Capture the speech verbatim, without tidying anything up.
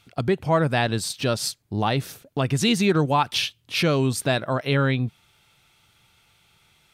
A big part of that is just life. Like, it's easier to watch shows that are airing